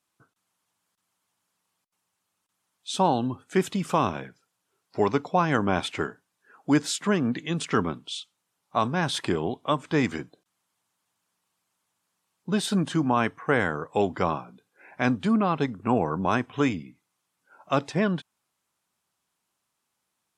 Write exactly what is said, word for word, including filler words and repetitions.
Psalm fifty-five, for the choir master, with stringed instruments, a maskil of David. Listen to my prayer, O God, and do not ignore my plea. Attend